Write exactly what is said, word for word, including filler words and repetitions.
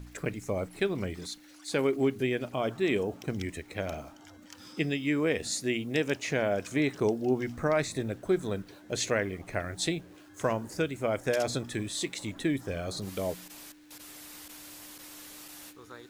twenty-five kilometres, so it would be an ideal commuter car. In the U S, the Never Charge vehicle will be priced in equivalent Australian currency from thirty-five thousand dollars to sixty-two thousand dollars.